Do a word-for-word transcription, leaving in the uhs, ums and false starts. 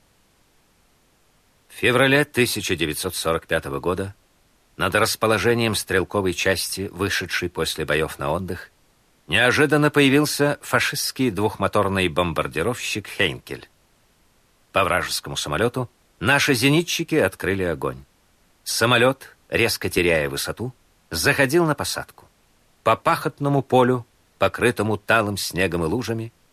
В феврале тысяча девятьсот сорок пятого года над расположением стрелковой части, вышедшей после боев на отдых, неожиданно появился фашистский двухмоторный бомбардировщик «Хейнкель». По вражескому самолету наши зенитчики открыли огонь. Самолет, резко теряя высоту, заходил на посадку. По пахотному полю, покрытому талым снегом и лужами,